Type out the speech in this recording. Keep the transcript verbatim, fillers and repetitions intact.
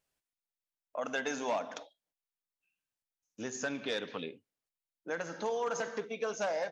or that is what? Listen carefully. Let us थोड़ा सा typical सा है,